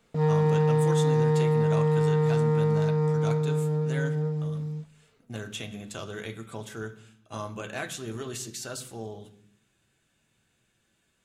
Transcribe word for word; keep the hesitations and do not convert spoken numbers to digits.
Um, but unfortunately, they're taking it out because it hasn't been that productive there. Um, they're changing it to other agriculture. Um, but actually, a really successful